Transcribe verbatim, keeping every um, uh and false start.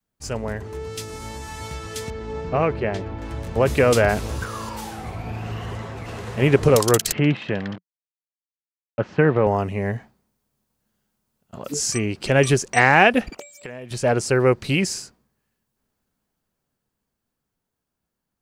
somewhere. Okay. Let go of that. I need to put a rotation, a servo on here. Let's see. Can I just add? Can I just add a servo piece?